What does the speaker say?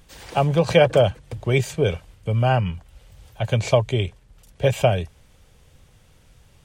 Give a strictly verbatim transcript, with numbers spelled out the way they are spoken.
Amgylchiadau, gweithwyr, fy mam, ac yn llogi, pethau.